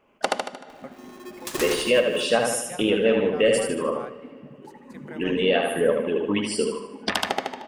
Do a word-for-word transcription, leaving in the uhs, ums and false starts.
Les chiens de chasse erraient modestement, le nez à fleur de ruisseau.